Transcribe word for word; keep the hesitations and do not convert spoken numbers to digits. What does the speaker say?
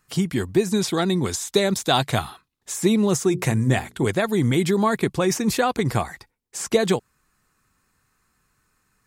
Keep your business running with Stamps dot com. Seamlessly connect with every major marketplace and shopping cart. Schedule